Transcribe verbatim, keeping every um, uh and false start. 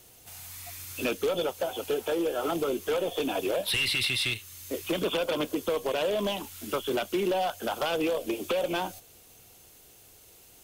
En el peor de los casos, estoy, estoy hablando del peor escenario, ¿eh? Sí, sí, sí, sí. Siempre se va a transmitir todo por A M, entonces la pila, la radio, linterna,